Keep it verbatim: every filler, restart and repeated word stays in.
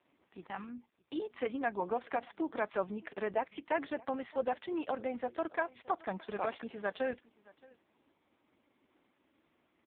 Witam. I Celina Głogowska, współpracownik redakcji, także pomysłodawczyni, organizatorka spotkań, które właśnie się zaczęły.